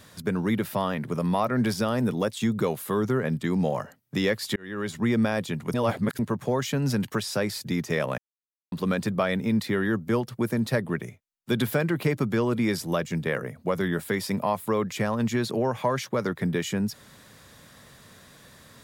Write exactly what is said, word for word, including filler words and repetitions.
has been redefined with a modern design that lets you go further and do more. The exterior is reimagined with maximum proportions and precise detailing, complemented by an interior built with integrity. The Defender capability is legendary, whether you're facing off-road challenges or harsh weather conditions.